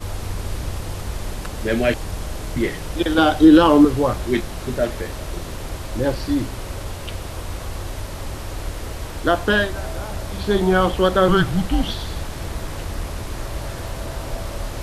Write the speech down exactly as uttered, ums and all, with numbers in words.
Mais moi, bien. Et là, et là, on me voit. Oui, tout à fait. Merci. La paix du Seigneur soit avec vous tous.